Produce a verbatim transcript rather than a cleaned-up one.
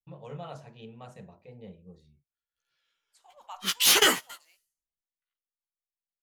얼마나 자기 입맛에 맞겠냐 이거지. 서로 맞춰 가는 거지.